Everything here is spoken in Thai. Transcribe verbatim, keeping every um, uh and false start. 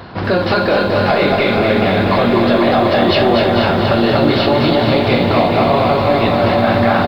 ก็ถ้าเกิดพระเอกเก่งเลยเนี่ยคนดูจะไม่เอาใจช่วยมันเลยต้องมีช่วงที่ยังไม่เก่งก่อนแล้วก็ค่อยๆเห็นพัฒนาการ